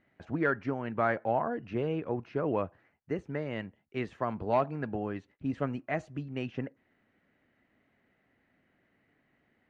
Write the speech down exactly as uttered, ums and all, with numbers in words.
We are joined by R J Ochoa. This man is from Blogging the Boys. He's from the S B Nation.